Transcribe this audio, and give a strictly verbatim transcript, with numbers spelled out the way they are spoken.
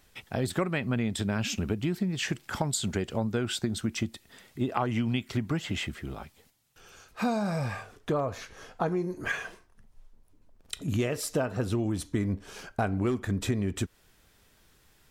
Uh, it's got to make money internationally, but do you think it should concentrate on those things which it, it are uniquely British, if you like? Gosh, I mean, yes, that has always been and will continue to